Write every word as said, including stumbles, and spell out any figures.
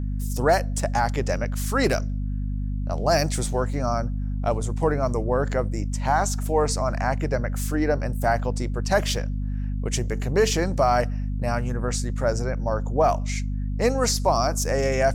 threat to academic freedom. Now, Lynch was working on uh, was reporting on the work of the Task Force on Academic Freedom and Faculty Protection, which had been commissioned by now University President Mark Welsh. In response, A A F